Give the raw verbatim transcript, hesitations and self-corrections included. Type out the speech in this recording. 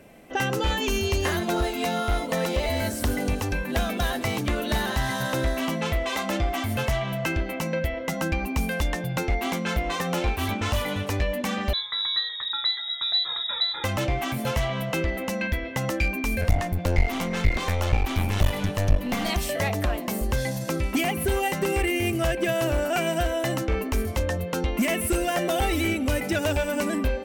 Kamoyi Kamoyongo Yesu Loma Mijula Next Records. Yesu aduri ngojo Yesu amoyi ngojo